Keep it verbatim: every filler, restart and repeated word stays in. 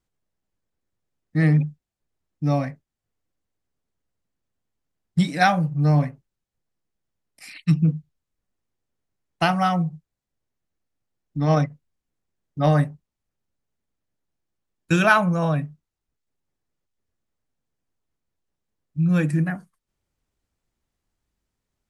Ừ, rồi. Nhị long rồi. Tam long rồi. Rồi. Tứ long rồi. Người thứ năm.